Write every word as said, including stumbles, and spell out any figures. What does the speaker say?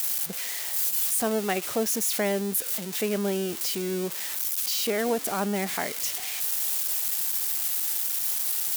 some of my closest friends and family to share what's on their heart.